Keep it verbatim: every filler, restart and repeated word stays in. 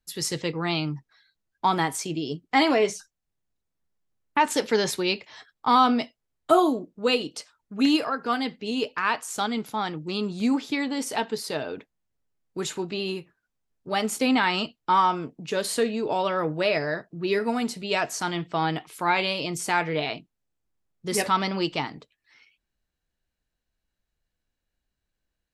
specific ring on that C D. Anyways, that's it for this week. Um, oh, wait. We are going to be at Sun and Fun when you hear this episode, which will be Wednesday night. Um, just so you all are aware, we are going to be at Sun and Fun Friday and Saturday this yep. coming weekend.